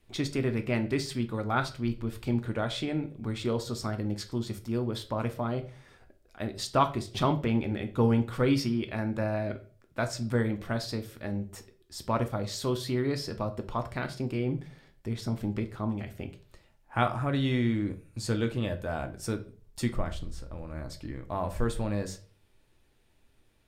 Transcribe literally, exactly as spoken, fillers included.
just did it again this week or last week with Kim Kardashian, where she also signed an exclusive deal with Spotify. And stock is jumping and going crazy, and uh, that's very impressive. And Spotify is so serious about the podcasting game. There's something big coming, I think. How how do you, so looking at that, so two questions I want to ask you. Uh, first one is,